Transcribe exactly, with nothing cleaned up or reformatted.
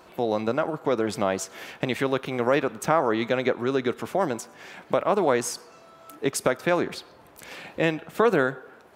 and the network weather is nice, and if you're looking right at the tower, you're going to get really good performance. But otherwise, expect failures. And further,